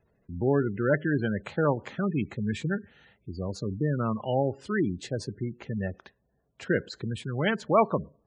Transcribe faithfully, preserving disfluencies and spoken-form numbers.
board of directors and a Carroll County commissioner. He's also been on all three Chesapeake Connect trips. Commissioner Wantz, welcome.